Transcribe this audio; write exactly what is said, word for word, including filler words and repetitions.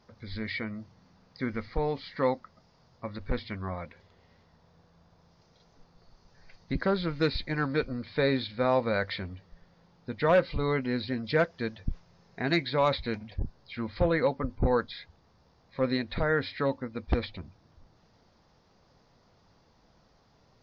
position through the full stroke of the piston rod. Because of this intermittent phased valve action, the drive fluid is injected and exhausted through fully open ports for the entire stroke of the piston.